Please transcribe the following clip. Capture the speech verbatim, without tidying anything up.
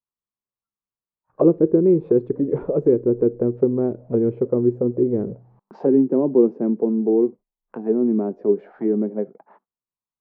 Alapvetően én sem, csak így azért vetettem föl, mert nagyon sokan viszont igen. Szerintem abból a szempontból ez egy animációs filmeknek